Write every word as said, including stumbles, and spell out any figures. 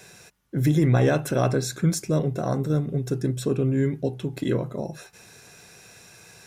Willi Meier trat als Künstler unter anderem unter dem Pseudonym Otto Georg auf.